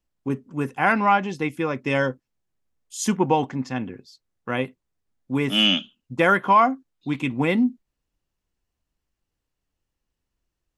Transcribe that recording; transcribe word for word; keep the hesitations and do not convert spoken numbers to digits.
With with Aaron Rodgers, they feel like they're Super Bowl contenders, right? With mm. Derek Carr, we could win.